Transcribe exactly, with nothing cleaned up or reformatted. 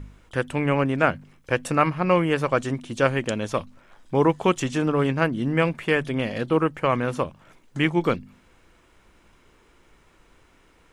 대통령은 이날 베트남 하노이에서 가진 기자회견에서 모로코 지진으로 인한 인명피해 등에 애도를 표하면서 미국은